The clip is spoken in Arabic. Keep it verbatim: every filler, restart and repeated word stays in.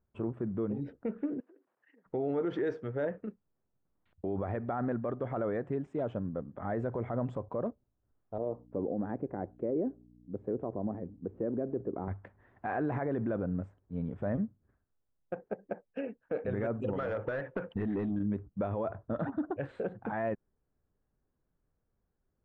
مشروب في الدنيا. هو ملوش اسم، فاهم. وبحب اعمل برضو حلويات هيلسي عشان ببقى عايز اكل حاجه مسكره. اه. فبقوم عاكك عكايه، بس هي بيطلع طعمها حلو، بس هي بجد بتبقى عكه. اقل حاجه اللي بلبن مثلا، يعني فاهم. بجد والله. المدمغه، فاهم. ال- المتبهوأه. عادي.